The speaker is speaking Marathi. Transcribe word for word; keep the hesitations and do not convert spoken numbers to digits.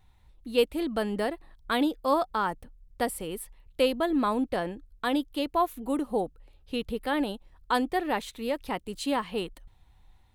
येथील बंदर आणि अआत तसेच टेबल माउंटन आणि केप ऑफ गुड होप ही ठिकाणे आंतरराष्ट्रीय ख्यातीची आहेत.